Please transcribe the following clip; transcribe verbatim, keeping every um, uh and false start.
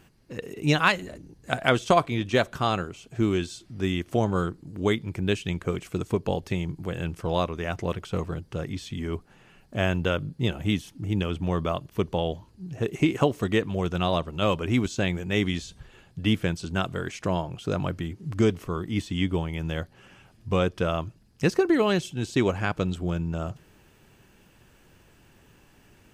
you know, I I was talking to Jeff Connors, who is the former weight and conditioning coach for the football team and for a lot of the athletics over at uh, E C U. And, uh, you know, he's he knows more about football. He, he'll forget more than I'll ever know. But he was saying that Navy's defense is not very strong, so that might be good for E C U going in there. But um, it's going to be really interesting to see what happens when uh,